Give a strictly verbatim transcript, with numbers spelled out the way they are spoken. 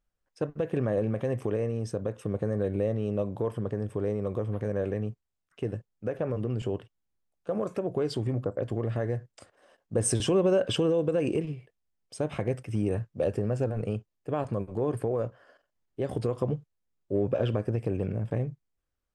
سباك الم- المكان الفلاني، سباك في المكان العلاني، نجار في المكان الفلاني، نجار في المكان العلاني. كده ده كان من ضمن شغلي. كان مرتبه كويس وفيه مكافآت وكل حاجه. بس الشغل بدأ الشغل ده بدأ يقل بسبب حاجات كتيره. بقت مثلا ايه، تبعت نجار فهو ياخد رقمه ومبقاش بعد كده يكلمنا، فاهم؟